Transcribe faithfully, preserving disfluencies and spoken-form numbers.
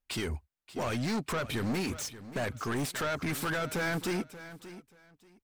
Q. While you prep your meats, that grease trap you forgot to empty?